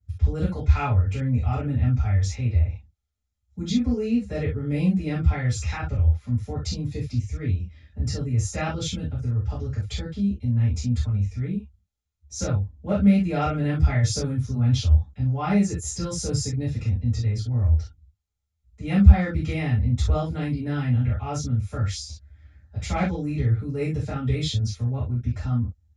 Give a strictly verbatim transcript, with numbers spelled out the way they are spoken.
political power during the Ottoman Empire's heyday. Would you believe that it remained the empire's capital from fourteen fifty-three until the establishment of the Republic of Turkey in nineteen twenty-three? So, what made the Ottoman Empire so influential, and why is it still so significant in today's world? The empire began in twelve ninety-nine under Osman the First, a tribal leader who laid the foundations for what would become